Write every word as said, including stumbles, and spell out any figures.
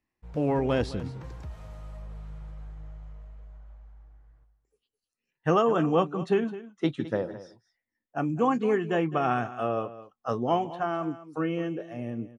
or lesson. Hello and welcome to Teacher Tales. I'm joined here today by uh, a longtime friend and